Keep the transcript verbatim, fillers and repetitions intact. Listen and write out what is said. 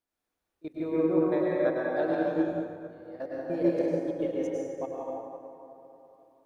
If you look at the L E D, L E D is power.